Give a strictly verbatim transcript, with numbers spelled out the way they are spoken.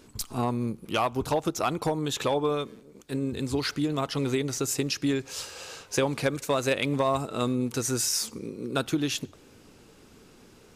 Ähm, ja, worauf wird es ankommen? Ich glaube, in, in so Spielen, man hat schon gesehen, dass das Hinspiel sehr umkämpft war, sehr eng war, ähm, dass es natürlich